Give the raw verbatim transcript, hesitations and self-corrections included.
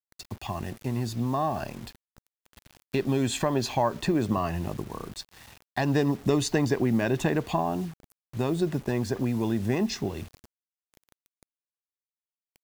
upon it in his mind. It moves from his heart to his mind, in other words. And then those things that we meditate upon, those are the things that we will eventually